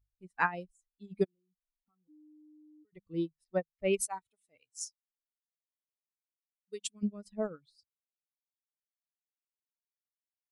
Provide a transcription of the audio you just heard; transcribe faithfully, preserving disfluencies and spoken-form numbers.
his eyes eagerly, hungry, vertically swept face after face. Which one was hers?